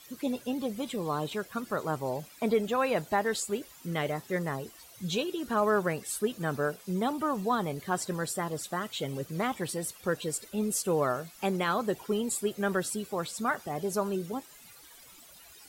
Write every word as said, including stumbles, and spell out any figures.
who can individualize your comfort level and enjoy a better sleep night after night. J D Power ranks Sleep Number number one in customer satisfaction with mattresses purchased in-store. And now the Queen Sleep Number C four Smart Bed is only one...